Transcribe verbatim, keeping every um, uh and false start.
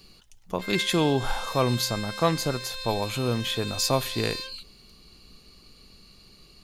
Po wyjściu Holmesa na koncert położyłem się na sofie